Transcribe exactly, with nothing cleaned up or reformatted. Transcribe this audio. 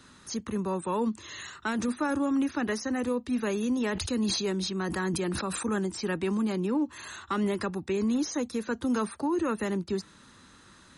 Tsiprimbao andro faharoa amin'ny fandraisanareo mpivahiny iadrika ny J M J Madandy any fahafolo any Antsirabe moa ny anio amin'ny ankapobeny saika efa tonga avokoa ireo avy any amin'ny